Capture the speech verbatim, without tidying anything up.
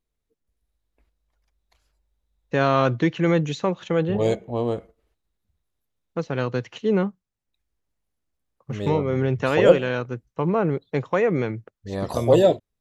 T'es à deux kilomètres du centre, tu m'as dit? Ouais, ouais, ouais. Ah, ça a l'air d'être clean, hein. Mais Franchement, euh, même l'intérieur, il a incroyable, l'air d'être pas mal, incroyable même. mais C'est pas mal. incroyable.